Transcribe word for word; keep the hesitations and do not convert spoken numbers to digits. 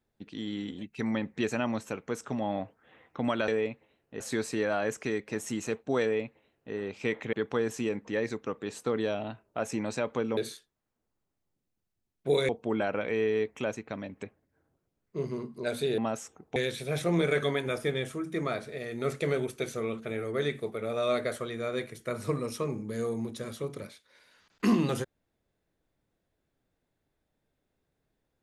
y, y que me empiecen a mostrar pues como, como a la de eh, sociedades que, que sí se puede eh, que cree pues identidad y su propia historia, así no sea pues lo Es, pues, popular eh, clásicamente. ujú, así es. Más, Pues esas son mis recomendaciones últimas. Eh, no es que me guste solo el género bélico, pero ha dado la casualidad de que estas dos lo son. Veo muchas otras. No sé